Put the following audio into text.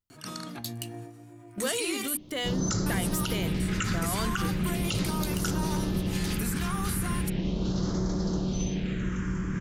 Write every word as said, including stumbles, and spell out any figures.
When you do ten times ten, na hundred.